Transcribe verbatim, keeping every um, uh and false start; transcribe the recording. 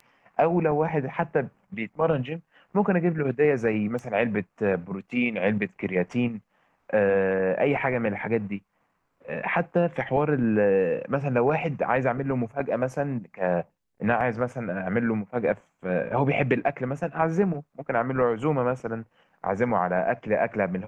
او لو واحد حتى بيتمرن جيم، ممكن اجيب له هديه زي مثلا علبه آه، بروتين، علبه كرياتين، آه، اي حاجه من الحاجات دي. آه، حتى في حوار ال- مثلا لو واحد عايز اعمل له مفاجاه، مثلا ك ان انا عايز مثلا اعمل له مفاجاه في، هو بيحب الاكل مثلا، اعزمه، ممكن اعمل له عزومه مثلا، اعزمه على اكل اكله من